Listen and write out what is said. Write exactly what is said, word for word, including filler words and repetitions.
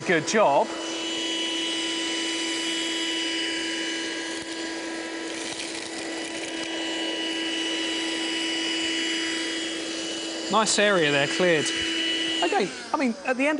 Good job. Nice area there, cleared. Okay, I mean, at the end